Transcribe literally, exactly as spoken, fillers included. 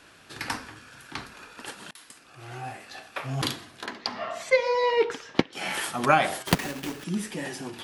Alright. Six! Yeah. Alright. Gotta get these guys on.